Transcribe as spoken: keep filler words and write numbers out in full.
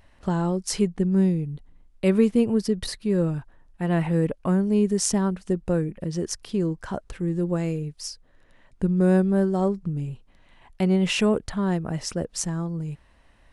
Clouds hid the moon, everything was obscure, and I heard only the sound of the boat as its keel cut through the waves. The murmur lulled me, and in a short time I slept soundly.